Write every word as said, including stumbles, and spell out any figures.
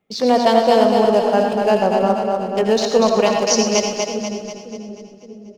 És una tanca de mur de fàbrica de bloc de dos coma quaranta-cinc metres.